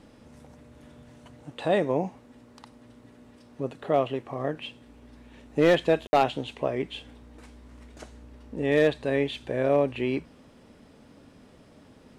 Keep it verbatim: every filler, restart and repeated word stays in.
a table with the Crosley parts. Yes, that's license plates. Yes, they spell Jeep.